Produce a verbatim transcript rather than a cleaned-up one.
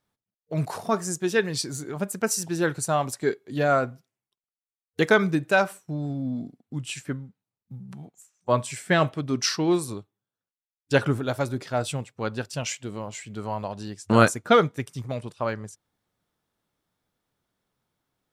on croit que c'est spécial, mais je... en fait, c'est pas si spécial que ça, hein, parce qu'il y a... y a quand même des tafs où, où tu fais... Enfin, tu fais un peu d'autres choses. C'est-à-dire que le, la phase de création, tu pourrais te dire, tiens, je suis devant, je suis devant un ordi, et cetera. Ouais. C'est quand même techniquement ton travail, mais